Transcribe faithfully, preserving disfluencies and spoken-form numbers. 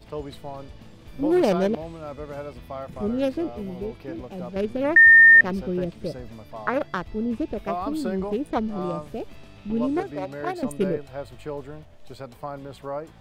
Toby's fun. Most exciting moment I've ever had as a firefighter is uh, when a little kid looked up and said, thank you for saving my father. Uh, I'm single. Uh, would love to be married someday, have some children. Just had to find Miss Right.